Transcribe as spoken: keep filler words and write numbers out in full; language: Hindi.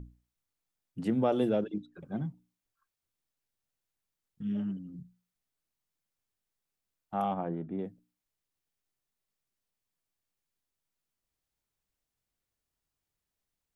जिम वाले ज्यादा यूज करते हैं ना। हम्म। हाँ हाँ, ये भी है।